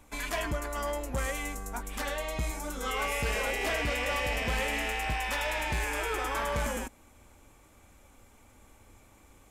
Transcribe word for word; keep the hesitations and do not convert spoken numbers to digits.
Came a long way. I came a long way. I came a long way. I came a long way.